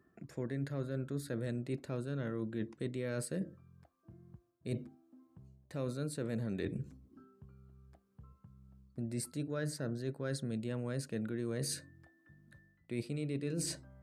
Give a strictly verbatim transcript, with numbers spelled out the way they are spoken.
fourteen thousand to seventy thousand আৰু grade pay দিয়া আছে eight thousand seven hundred district wise subject wise medium wise category wise to এখিনি details